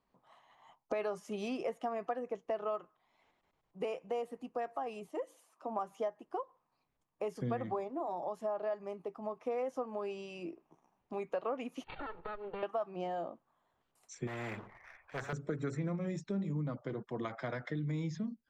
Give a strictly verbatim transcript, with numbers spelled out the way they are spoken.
Pero sí, es que a mí me parece que el terror de, de ese tipo de países, como asiático, es súper Sí. bueno. O sea, realmente como que son muy, muy terroríficos. Dan de verdad miedo. Sí, esas pues yo sí no me he visto ni una, pero por la cara que él me hizo,